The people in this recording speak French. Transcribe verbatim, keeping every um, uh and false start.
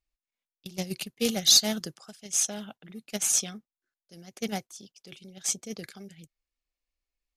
Il a occupé la chaire de professeur lucasien de mathématiques de l'université de Cambridge.